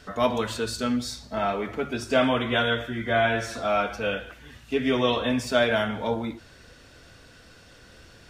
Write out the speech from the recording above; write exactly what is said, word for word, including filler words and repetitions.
bubbler systems. Uh, we put this demo together for you guys uh, to give you a little insight on what we